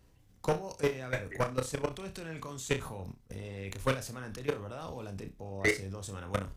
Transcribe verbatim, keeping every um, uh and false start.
¿Cómo? Eh, a ver, cuando se votó esto en el Consejo, eh, que fue la semana anterior, ¿verdad? O, la ante- o hace dos semanas. Bueno,